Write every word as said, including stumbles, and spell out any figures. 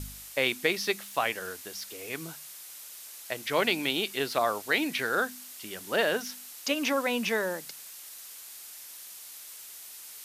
a basic fighter this game. And joining me is our ranger, D M Liz. Danger Ranger.